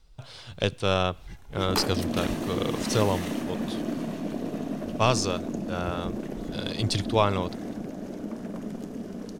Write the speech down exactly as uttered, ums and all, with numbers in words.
Это, э, скажем так, э, в целом вот база для э, интеллектуального